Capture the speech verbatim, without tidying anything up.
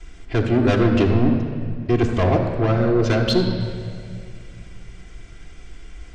Have you ever given it a thought while I was absent?